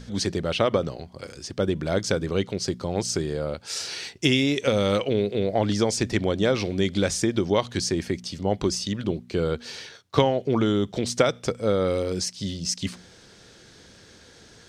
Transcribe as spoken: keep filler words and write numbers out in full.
Ou c'était machin, bah non, euh, c'est pas des blagues, ça a des vraies conséquences. Et, euh, et euh, on, on, en lisant ces témoignages, on est glacé de voir que c'est effectivement possible. Donc, euh, quand on le constate, euh, ce qui, ce qui